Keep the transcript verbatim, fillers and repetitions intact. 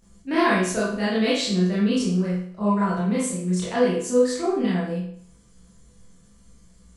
Mary spoke with animation of their meeting with, or rather missing, Mister Elliot so extraordinarily.